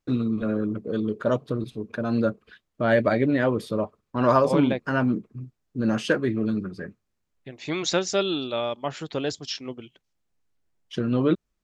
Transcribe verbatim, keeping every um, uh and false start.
الكاركترز والكلام ده، فهيبقى عاجبني قوي الصراحه. انا اقول اصلا لك، انا م- من عشاق بيكي بلندرز يعني. كان في مسلسل آه، معرفش شفته ولا لأ، اسمه تشيرنوبل. تشيرنوبل.